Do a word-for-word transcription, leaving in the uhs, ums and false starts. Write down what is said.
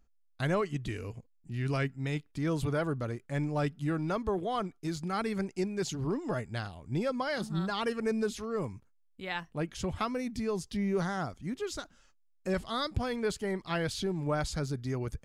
I know what you do. You like make deals with everybody. And like your number one is not even in this room right now. Nehemiah's uh-huh. not even in this room. Yeah. Like, so how many deals do you have? You just, if I'm playing this game, I assume Wes has a deal with